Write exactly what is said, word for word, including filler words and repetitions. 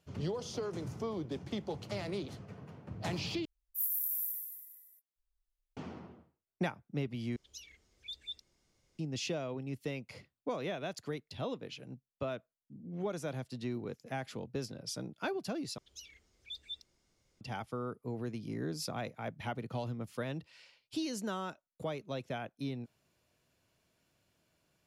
You're serving food that people can't eat. And she... Now, maybe you've seen the show and you think, well, yeah, that's great television, but what does that have to do with actual business? And I will tell you something. Taffer, over the years, I, I'm happy to call him a friend. He is not quite like that in